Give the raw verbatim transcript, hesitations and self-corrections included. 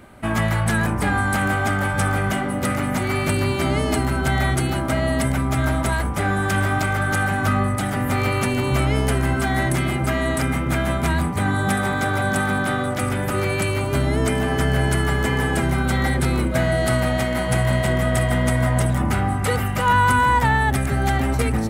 Just got out of electric